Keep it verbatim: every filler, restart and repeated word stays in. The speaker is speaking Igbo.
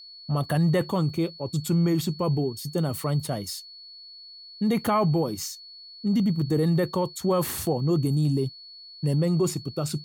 maka ndekọ nke ọtụtụ mmeri Super Bowl site na franchise. Ndị Cowboys, ndị bipụtara ndekọ twelve four n'oge niile, na-eme ngosipụta Super